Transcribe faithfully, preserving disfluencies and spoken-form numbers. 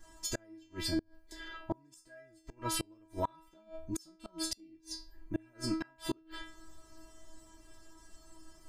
This day is written. On this day has brought us a lot of laughter and sometimes tears. And it has an absolute